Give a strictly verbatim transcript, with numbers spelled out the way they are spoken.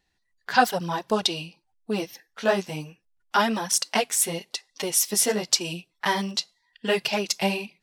cover my body with clothing. I must exit this facility and locate a